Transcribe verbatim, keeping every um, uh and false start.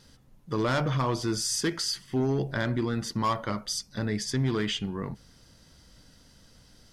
The lab houses six full ambulance mock-ups and a simulation room.